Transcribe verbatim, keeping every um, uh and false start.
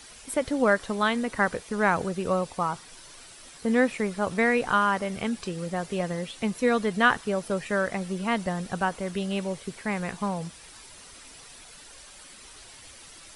He set to work to line the carpet throughout with the oilcloth. The nursery felt very odd and empty without the others, and Cyril did not feel so sure as he had done about their being able to cram it home.